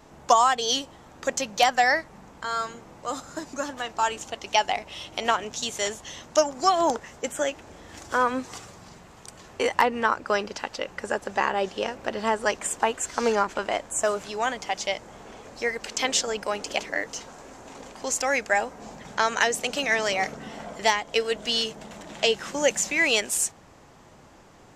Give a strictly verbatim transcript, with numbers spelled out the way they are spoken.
body put together. Um, well, I'm glad my body's put together and not in pieces. But whoa, it's like, um, it, I'm not going to touch it because that's a bad idea. But it has like spikes coming off of it. So if you want to touch it, you're potentially going to get hurt. Cool story, bro. Um, I was thinking earlier that it would be a cool experience